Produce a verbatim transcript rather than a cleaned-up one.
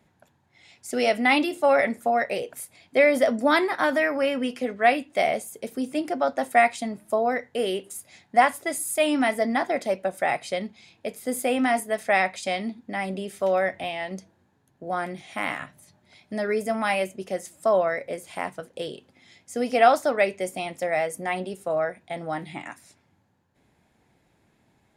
So we have ninety-four and four eighths. There is one other way we could write this. If we think about the fraction four eighths, that's the same as another type of fraction. It's the same as the fraction ninety-four and one half. And the reason why is because four is half of eight. So we could also write this answer as ninety-four and one half.